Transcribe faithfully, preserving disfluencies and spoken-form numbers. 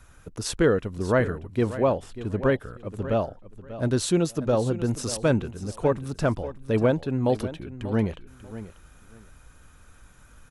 that the spirit of the writer would give wealth to the breaker of the bell. And as soon as the bell had been suspended in the court of the temple, they went in multitude to ring it.